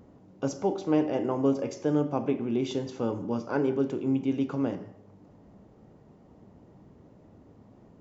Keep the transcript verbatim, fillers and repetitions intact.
a spokesman at Noble's external public relations firm was unable to immediately comment